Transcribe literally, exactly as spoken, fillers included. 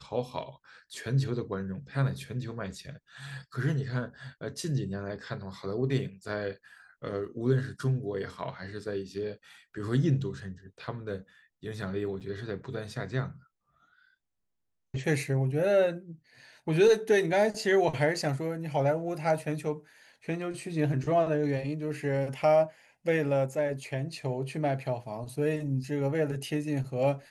讨好全球的观众，他想在全球卖钱。可是你看，呃，近几年来看的话，好莱坞电影在呃，无论是中国也好，还是在一些比如说印度，甚至他们的影响力，我觉得是在不断下降的。确实，我觉得，我觉得对你刚才，其实我还是想说，你好莱坞它全球全球取景很重要的一个原因就是它为了在全球去卖票房，所以你这个为了贴近和